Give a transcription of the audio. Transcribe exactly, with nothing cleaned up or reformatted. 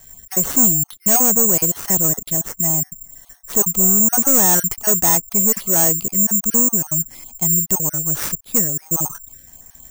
There seemed no other way to settle it just then, so Boone was allowed to go back to his rug in the blue room, and the door was securely locked.